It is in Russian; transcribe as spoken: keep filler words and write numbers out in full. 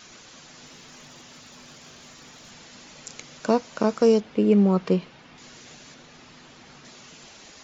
как какают бегемоты.